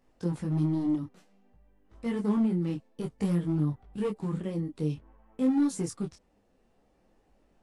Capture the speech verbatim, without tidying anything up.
Ton femenino. Perdónenme, eterno, recurrente. Hemos escuchado